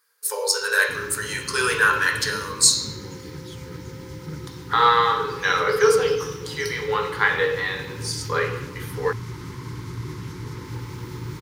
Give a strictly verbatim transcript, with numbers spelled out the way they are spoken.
falls into that group for you. Clearly not Mac Jones. Um, no, it feels like Q B one kind of ends like